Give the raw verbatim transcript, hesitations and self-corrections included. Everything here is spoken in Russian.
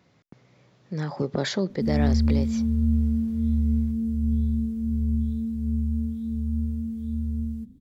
Нахуй пошел, пидорас, блядь.